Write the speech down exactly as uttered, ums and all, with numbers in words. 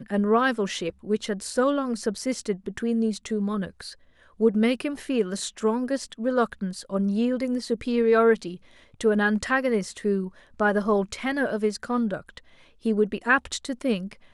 and rivalship which had so long subsisted between these two monarchs would make him feel the strongest reluctance on yielding the superiority to an antagonist who, by the whole tenor of his conduct, he would be apt to think